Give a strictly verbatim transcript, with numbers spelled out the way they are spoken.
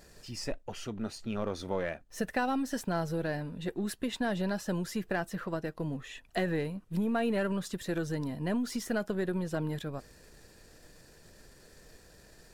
se osobnostního rozvoje. Setkáváme se s názorem, že úspěšná žena se musí v práci chovat jako muž. Evy vnímají nerovnosti přirozeně, nemusí se na to vědomě zaměřovat.